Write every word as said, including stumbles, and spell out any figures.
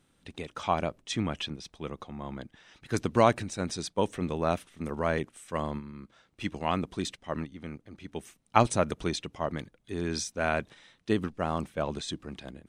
to get caught up too much in this political moment, because the broad consensus, both from the left, from the right, from people who are on the police department, even and people outside the police department, is that David Brown failed as superintendent.